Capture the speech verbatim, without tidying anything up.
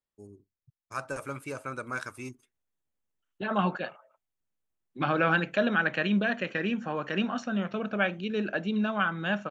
وحتى افلام فيها افلام دمها خفيف. لا ما هو ك... ما هو لو هنتكلم على كريم بقى ككريم، فهو كريم اصلا يعتبر تبع الجيل القديم نوعا ما.